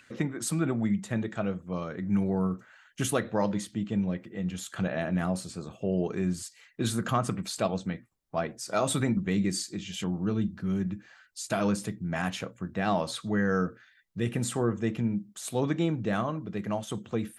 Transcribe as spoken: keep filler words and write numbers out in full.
I think that something that we tend to kind of uh, ignore, just like broadly speaking, like in just kind of analysis as a whole, is is the concept of styles make fights. I also think Vegas is just a really good stylistic matchup for Dallas, where they can sort of they can slow the game down, but they can also play